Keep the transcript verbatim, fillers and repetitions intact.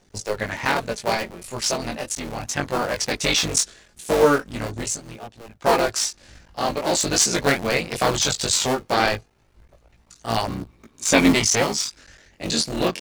they're going to have. That's why if we're selling on Etsy, we want to temper our expectations for, you know, recently uploaded products. Um, but also, this is a great way, if I was just to sort by um, seven-day sales and just look